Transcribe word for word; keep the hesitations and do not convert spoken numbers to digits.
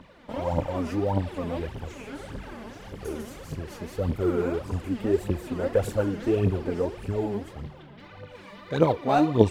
en, en jouant, comment dire, c'est un peu compliqué, c'est la personnalité de, de l'occhio. Però quando